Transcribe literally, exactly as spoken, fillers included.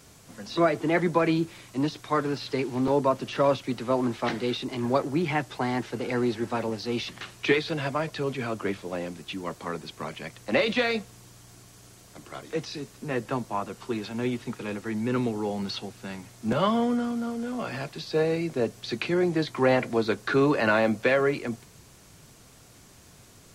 Right, then everybody in this part of the state will know about the Charles Street Development Foundation and what we have planned for the area's revitalization. Jason, have I told you how grateful I am that you are part of this project? And A J, I'm proud of you. It's, it, Ned, don't bother, please. I know you think that I had a very minimal role in this whole thing. No, no, no, no. I have to say that securing this grant was a coup, and I am very impressed.